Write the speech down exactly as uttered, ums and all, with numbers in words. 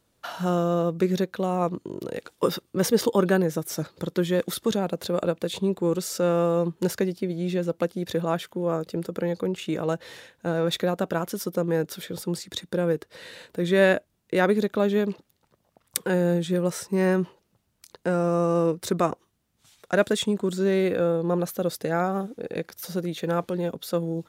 bych řekla ve smyslu organizace, protože uspořádat třeba adaptační kurz, dneska děti vidí, že zaplatí přihlášku a tím to pro ně končí, ale veškerá ta práce, co tam je, co všechno se musí připravit. Takže já bych řekla, že, že vlastně třeba adaptační kurzy mám na starost já, jak co se týče náplně, obsahu,